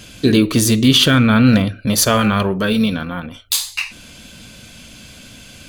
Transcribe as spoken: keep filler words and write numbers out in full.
ili ukizidisha na nne ni sawa na arobaini na nane.